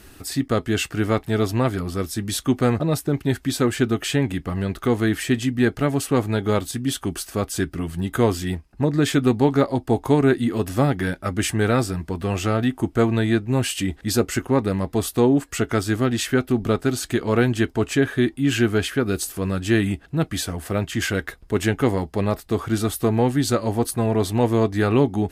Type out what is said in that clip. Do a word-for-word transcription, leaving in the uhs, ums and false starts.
Papież prywatnie rozmawiał z arcybiskupem, a następnie wpisał się do księgi pamiątkowej w siedzibie prawosławnego arcybiskupstwa Cypru w Nikozji. Modlę się do Boga o pokorę i odwagę, abyśmy razem podążali ku pełnej jedności i za przykładem apostołów przekazywali światu braterskie orędzie pociechy i żywe świadectwo nadziei, napisał Franciszek. Podziękował ponadto Chryzostomowi za owocną rozmowę o dialogu